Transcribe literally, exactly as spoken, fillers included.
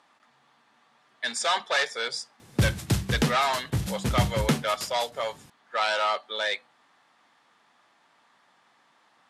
In some places, the, the ground was covered with the salt of dried up lake.